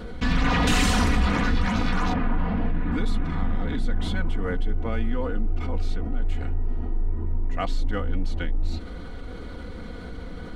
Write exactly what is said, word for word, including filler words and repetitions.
This power is accentuated by your impulsive nature. Trust your instincts.